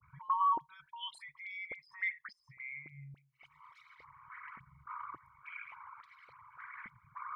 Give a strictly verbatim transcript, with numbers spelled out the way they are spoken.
Cose positivi sexy.